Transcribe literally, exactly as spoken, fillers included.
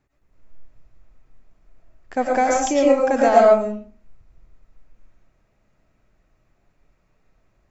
кавказские волкодавы